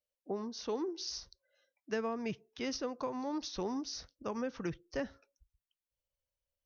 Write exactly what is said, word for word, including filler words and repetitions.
omsoms. Det var mycket som kom omsoms, de med flutte.